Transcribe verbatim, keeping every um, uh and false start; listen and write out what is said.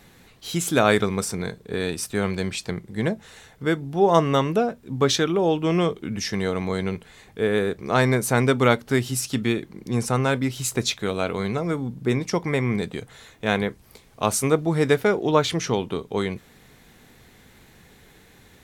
hisle ayrılmasını e, istiyorum demiştim güne. Ve bu anlamda başarılı olduğunu düşünüyorum oyunun. E, aynı sende bıraktığı his gibi insanlar bir hisle çıkıyorlar oyundan ve bu beni çok memnun ediyor. Yani aslında bu hedefe ulaşmış oldu oyun.